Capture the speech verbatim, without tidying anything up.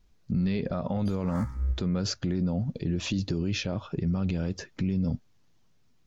Né à Enderlin, Thomas Glennan est le fils de Richard et Margaret Glennan.